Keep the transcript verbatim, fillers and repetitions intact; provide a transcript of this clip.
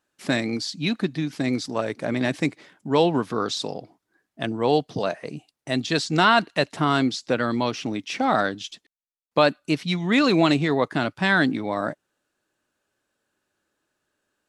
things, you could do things like, I mean, I think role reversal and role play, and just not at times that are emotionally charged, but if you really want to hear what kind of parent you are,